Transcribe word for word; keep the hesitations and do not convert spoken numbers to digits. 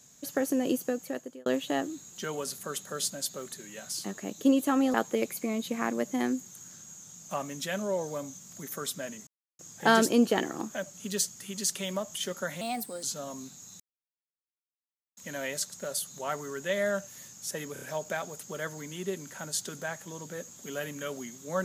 First person that you spoke to at the dealership? Joe was the first person I spoke to, yes. Okay. Can you tell me about the experience you had with him? Um, in general, or when we first met him? Um, just, in general. Uh, he just he just came up, shook our hands, was um, you know, asked us why we were there, said he would help out with whatever we needed, and kind of stood back a little bit. We let him know we weren't